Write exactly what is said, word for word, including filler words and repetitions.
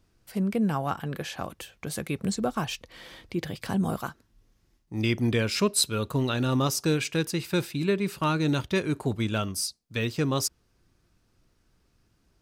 Finn genauer angeschaut. Das Ergebnis überrascht. Dietrich Karl-Meurer. Neben der Schutzwirkung einer Maske stellt sich für viele die Frage nach der Ökobilanz. Welche Maske